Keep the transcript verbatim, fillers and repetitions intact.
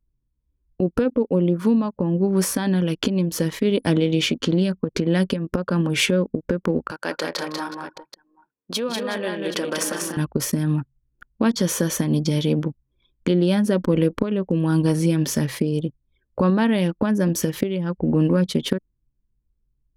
Upepo ulivuma kwa nguvu sana, lakini msafiri alilishikilia koti lake mpaka mwisho upepo ukakata tamaa. Jua nalo lilitabasamu na kusema, "Wacha sasa nijaribu." Lilianza polepole kumwangazia msafiri. Kwa mara ya kwanza msafiri hakugundua chochote.